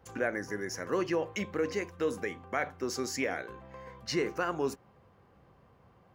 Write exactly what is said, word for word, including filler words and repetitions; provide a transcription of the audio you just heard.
planes de desarrollo y proyectos de impacto social. Llevamos